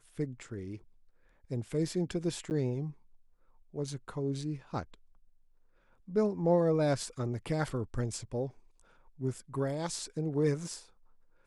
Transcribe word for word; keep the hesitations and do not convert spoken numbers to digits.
fig tree, and facing to the stream was a cozy hut, built more or less on the Kaffir principle, with grass and withes,